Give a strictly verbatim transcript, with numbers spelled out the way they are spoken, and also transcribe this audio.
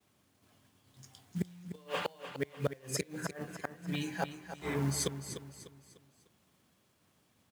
We were all made by the same hands and we have lived so, so, so, so, so.